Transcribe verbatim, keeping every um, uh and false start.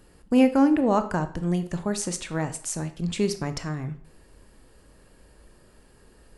We are going to walk up and leave the horses to rest so I can choose my time.